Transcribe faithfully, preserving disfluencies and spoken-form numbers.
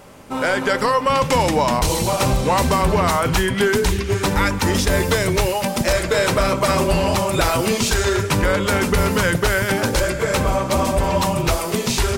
ẹ jẹ́ kó má bọ̀ wá wọ́n bá wà nílé a kì í ṣẹgbẹ́ wọn ẹgbẹ́ bàbá wọn là ń ṣe kẹlẹ́gbẹ́ mẹ́gbẹ́ ẹgbẹ́ bàbá wọn là ń ṣe.